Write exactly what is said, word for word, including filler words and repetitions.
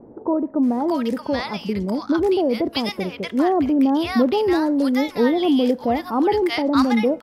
கோடிக்கும் மேல இருக்கும் அப்படின்னு மிகுந்த எதிர்பார்ப்பு இருக்கு. ஏன் அப்படின்னா முதல் நாள்லயே உலகம் முழுக்க அமரன் படம் வந்து